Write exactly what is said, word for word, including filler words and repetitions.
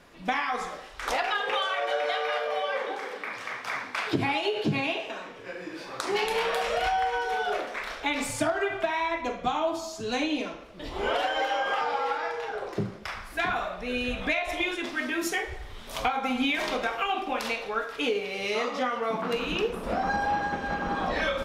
Bowser. That's my partner. That's my partner. Kane Cam. And certified the boss Slim. So the best music producer of the year for the On Point Network is, drum roll please.